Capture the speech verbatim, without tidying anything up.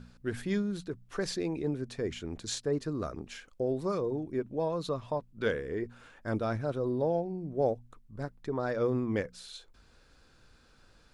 refused a pressing invitation to stay to lunch, although it was a hot day and I had a long walk back to my own mess.